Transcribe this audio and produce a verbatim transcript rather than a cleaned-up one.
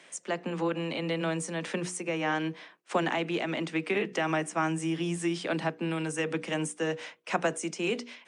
Festplatten wurden in den neunzehnhundertfünfziger Jahren von I B M entwickelt. Damals waren sie riesig und hatten nur eine sehr begrenzte Kapazität.